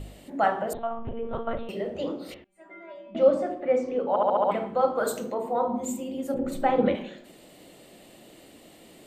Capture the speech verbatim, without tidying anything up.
purpose of giving a particular thing. Joseph Priestley had a purpose to perform this series of experiments.